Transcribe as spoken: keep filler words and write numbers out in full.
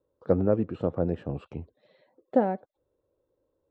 W Skandynawii piszą fajne książki. Tak.